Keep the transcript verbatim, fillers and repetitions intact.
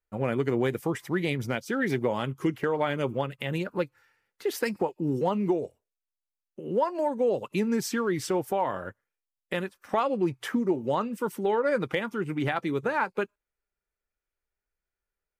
And when I look at the way the first three games in that series have gone, could Carolina have won any? Like, just think what one goal, one more goal in this series so far, and it's probably two to one for Florida, and the Panthers would be happy with that. But